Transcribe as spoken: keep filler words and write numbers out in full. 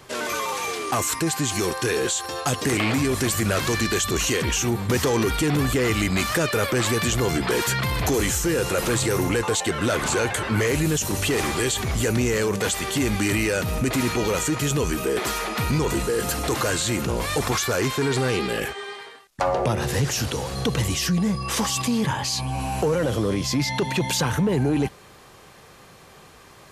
Αυτές τις γιορτές, ατελείωτες δυνατότητες στο χέρι σου με τα ολοκαίνουργια ελληνικά τραπέζια της Novibet. Κορυφαία τραπέζια ρουλέτας και blackjack με Έλληνες κρουπιέριδες για μια εορταστική εμπειρία με την υπογραφή της Novibet. Novibet, το καζίνο όπως θα ήθελες να είναι. Παραδέξου το, το παιδί σου είναι φωστήρας. Ώρα να γνωρίσεις το πιο ψαγμένο ηλεκτρικό.